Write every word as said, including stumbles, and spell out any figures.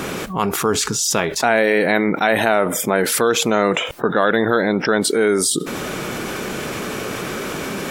on first sight. I and I have my first note regarding her entrance is